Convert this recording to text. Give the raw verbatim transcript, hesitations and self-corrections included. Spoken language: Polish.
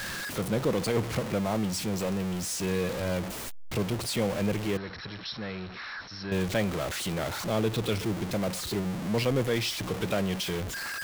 pewnego rodzaju problemami związanymi z produkcją energii elektrycznej z węgla w Chinach. No ale to też byłby temat, w którym możemy wejść, tylko pytanie, czy